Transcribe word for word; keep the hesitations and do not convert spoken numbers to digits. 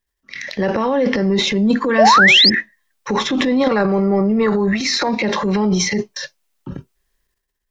La parole est à Monsieur Nicolas Sansu, pour soutenir l'amendement numéro huit cent quatre-vingt-dix-sept.